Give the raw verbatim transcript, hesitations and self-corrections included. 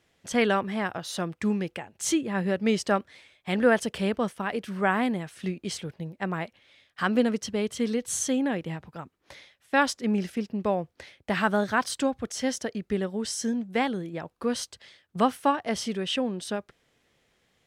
taler om her, og som du med garanti har hørt mest om, han blev altså kapret fra et Ryanair-fly i slutningen af maj. Ham vender vi tilbage til lidt senere i det her program. Først Emil Filtenborg. Der har været ret store protester i Belarus siden valget i august. Hvorfor er situationen så